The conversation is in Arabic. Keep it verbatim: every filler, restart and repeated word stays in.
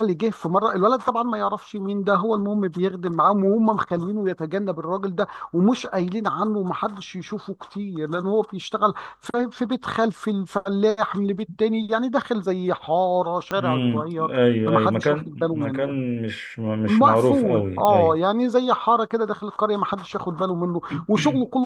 اللي جه في مره، الولد طبعا ما يعرفش مين ده، هو المهم بيخدم معاهم وهم مخلينه يتجنب الراجل ده ومش قايلين عنه ومحدش يشوفه كتير، لان هو بيشتغل في في بيت خلف الفلاح من بيت تاني، يعني داخل زي حاره شارع امم صغير، ايوه ايوه، فمحدش واخد مكان باله منه. مكان مش مش معروف مقفول، قوي، اه ايوه. يعني زي حاره كده داخل القريه، محدش ياخد باله منه، وشغله كله